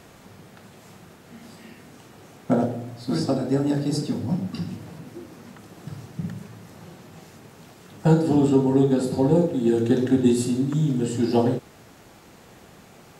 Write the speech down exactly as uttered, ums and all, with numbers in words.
Voilà, ce sera la dernière question. Un de vos homologues astrologues, il y a quelques décennies, M. Jarry,